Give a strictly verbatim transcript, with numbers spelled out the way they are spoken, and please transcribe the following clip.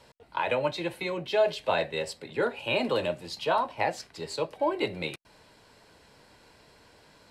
I don't want you to feel judged by this, but your handling of this job has disappointed me.